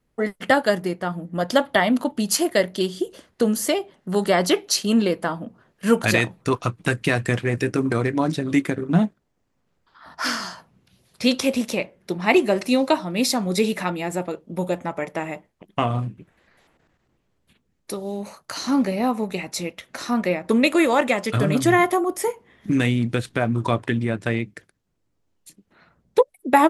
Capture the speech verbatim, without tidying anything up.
उल्टा कर देता हूँ, मतलब टाइम को पीछे करके ही तुमसे वो गैजेट छीन लेता हूँ। रुक अरे जाओ। तो अब तक क्या कर रहे थे तुम? डोरेमोन जल्दी करो ना। ठीक है ठीक है, तुम्हारी गलतियों का हमेशा मुझे ही खामियाजा भ- भुगतना पड़ता है। हाँ। तो कहाँ गया वो गैजेट, कहाँ गया? तुमने कोई और गैजेट तो नहीं हाँ, चुराया था मुझसे? नहीं बस बैम्बू कॉप्टर लिया था एक। तुमने